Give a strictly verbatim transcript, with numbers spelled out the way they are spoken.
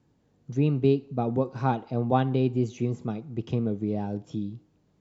dream big but work hard and one day these dreams might became a reality